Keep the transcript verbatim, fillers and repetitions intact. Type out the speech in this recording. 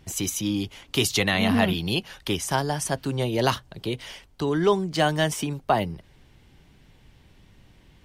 sisi kes jenayah mm-hmm. hari ini. Okey, salah satunya ialah okey, tolong jangan simpan